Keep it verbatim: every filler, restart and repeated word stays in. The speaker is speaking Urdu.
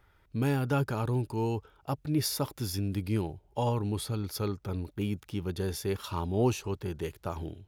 میں اداکاروں کو اپنی سخت زندگیوں اور مسلسل تنقید کی وجہ سے خاموش ہوتے دیکھتا ہوں۔